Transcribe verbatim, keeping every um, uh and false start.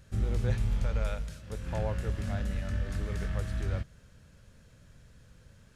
A little bit, but uh, with Paul Walker behind me, um, it was a little bit hard to do that.